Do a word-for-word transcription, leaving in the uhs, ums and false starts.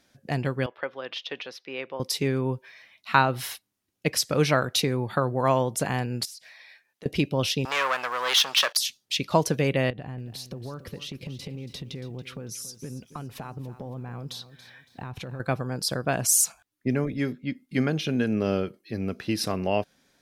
and a real privilege to just be able to have exposure to her world and the people she knew and the relationships she cultivated and the work that she continued to do, which was an unfathomable amount after her government service. You know, you you, you mentioned in the in the piece on law